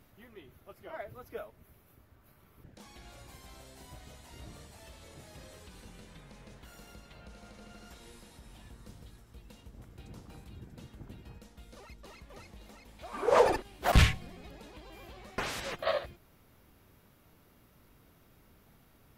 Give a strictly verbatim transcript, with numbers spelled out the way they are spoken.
You and me. Let's go. All right, let's go.